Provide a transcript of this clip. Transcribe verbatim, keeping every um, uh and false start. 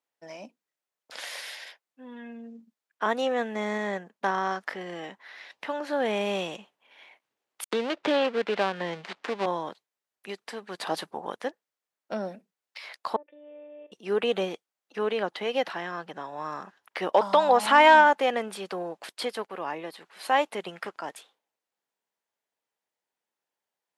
네. 음 아니면은 나 그 평소에 지미 테이블이라는 유튜버 유튜브 자주 보거든? 응. 거기 요리 레 요리가 되게 다양하게 나와. 그 어떤 거 아. 사야 되는지도 구체적으로 알려주고 사이트 링크까지.